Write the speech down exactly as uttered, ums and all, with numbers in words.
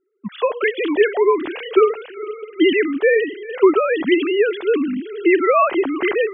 Sohbetinde bulunmuştur. Bilimde Kuday Bilgi Yazım İbrahim